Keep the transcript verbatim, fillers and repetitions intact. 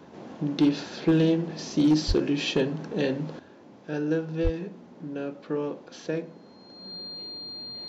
Difflam C solution and Aleve Naproxen